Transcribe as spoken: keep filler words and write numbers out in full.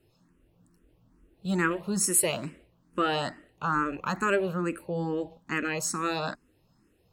you know, who's to say? But um, I thought it was really cool. And I saw